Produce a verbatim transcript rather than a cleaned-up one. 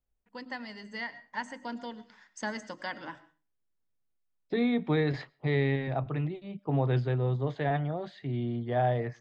Cuéntame, ¿desde a- hace cuánto sabes tocarla? Sí, pues eh, aprendí como desde los doce años y ya